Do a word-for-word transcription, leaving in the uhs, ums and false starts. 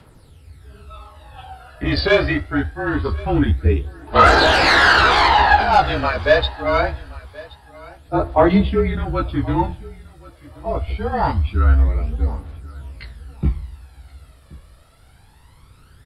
He says he prefers a ponytail. I'll do my best, Troy. Uh, are you sure you know what you're doing? Oh, sure I'm sure I know what I'm doing.